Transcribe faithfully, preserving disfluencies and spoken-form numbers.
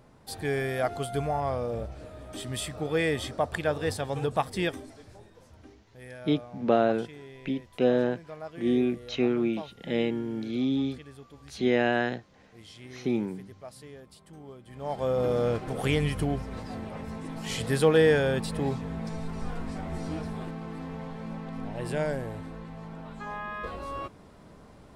Parce qu'à cause de moi, euh, je me suis couré, j'ai pas pris l'adresse avant de partir. Et, euh, Iqbal, Peter, Gilcherich and Yi Chia Singh. J'ai fait déplacer euh, Titou euh, du Nord euh, pour rien du tout. Je suis désolé, euh, Titou. Raisin.